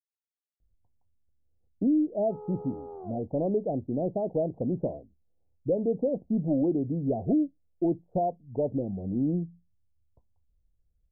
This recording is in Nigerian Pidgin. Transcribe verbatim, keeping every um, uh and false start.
E F C C na Economic and Financial Crimes Commission. Dem dey trace people wey dey do yahoo or chop government money.